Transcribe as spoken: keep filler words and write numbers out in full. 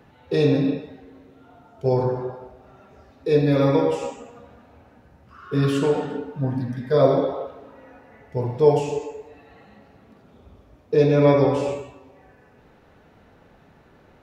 n por n a la dos, eso multiplicado por dos n a la dos